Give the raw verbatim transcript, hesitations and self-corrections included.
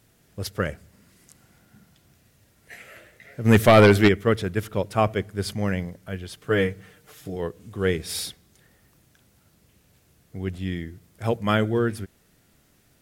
Let's pray. Heavenly Father, as we approach a difficult topic this morning, I just pray for grace. Would you help my words?